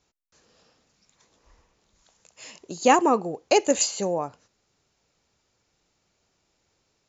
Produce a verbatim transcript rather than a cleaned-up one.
я могу это все